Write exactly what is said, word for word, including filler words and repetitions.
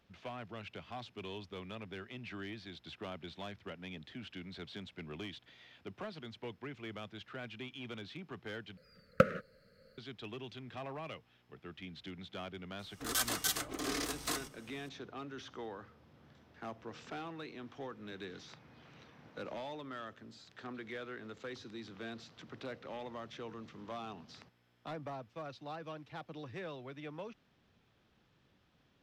Five rushed to hospitals, though none of their injuries is described as life-threatening, and two students have since been released. The president spoke briefly about this tragedy even as he prepared to visit to Littleton, Colorado, where thirteen students died in a massacre a month ago. This incident again should underscore how profoundly important it is that all Americans come together in the face of these events to protect all of our children from violence. I'm Bob Fuss, live on Capitol Hill, where the emotion